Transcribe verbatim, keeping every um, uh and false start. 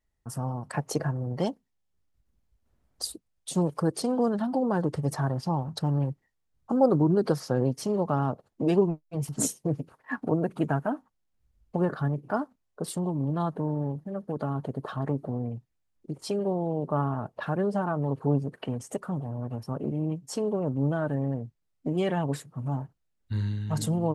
그래서 같이 갔는데, 치- 중, 그 친구는 한국말도 되게 잘해서 저는 한 번도 못 느꼈어요. 이 친구가 외국인인지 못 느끼다가 거기 가니까 그 중국 문화도 생각보다 되게 다르고 이 친구가 다른 사람으로 보이게 시작한 거예요. 그래서 이 친구의 문화를 이해를 하고 싶어서 아, 중국어